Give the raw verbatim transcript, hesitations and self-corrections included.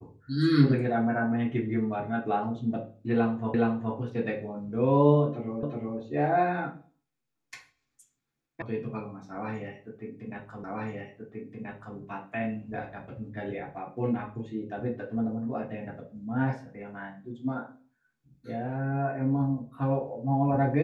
Hmm. Lagi rame-ramenya game-game warnet lah, aku sempet hilang hilang fokus di taekwondo, terus terus ya waktu itu kalau nggak salah ya itu tingkat kalah ya itu tingkat kabupaten, nggak dapat medali apapun aku sih, tapi teman-temanku ada yang dapat emas, ada yang lanjut, cuma ya emang kalau mau olahraga